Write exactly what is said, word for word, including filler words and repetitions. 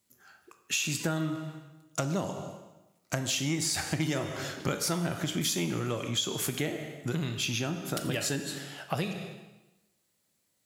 she's done a lot, and she is so young. But somehow, because we've seen her a lot, you sort of forget that mm. she's young. If that makes yeah. sense. I think